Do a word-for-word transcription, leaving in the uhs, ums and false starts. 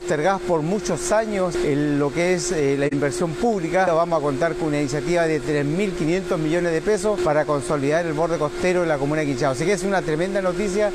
Postergadas por muchos años en lo que es eh, la inversión pública. Vamos a contar con una iniciativa de tres mil quinientos millones de pesos para consolidar el borde costero de la comuna de Quinchao. Así que es una tremenda noticia.